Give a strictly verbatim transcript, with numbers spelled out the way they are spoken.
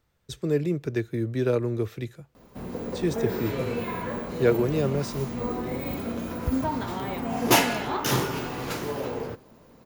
Spune limpede că iubirea alungă frica. Ce este frica? E agonia mea să nu...